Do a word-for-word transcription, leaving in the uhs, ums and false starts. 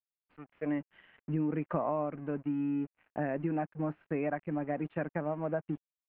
costruzione di un ricordo, di, eh, di un'atmosfera che magari cercavamo da piccoli.